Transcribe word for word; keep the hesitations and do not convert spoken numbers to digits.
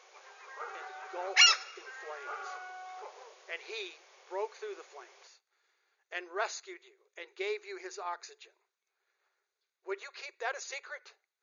engulfed in flames. And he broke through the flames and rescued you and gave you his oxygen. Would you keep that a secret?